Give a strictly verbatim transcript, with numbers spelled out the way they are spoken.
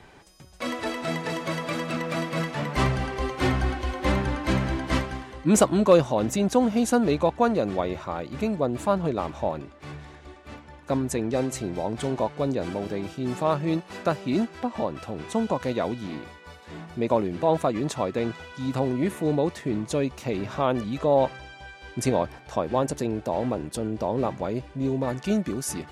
五十五具韓戰中犧牲美國軍人遺骸已經運返去南韓。金正恩前往中國軍人墓地獻花圈，凸顯北韓同中國嘅友誼。美國聯邦法院裁定兒童與父母團聚期限已過。此外，台灣執政黨民進黨立委廖萬堅表示，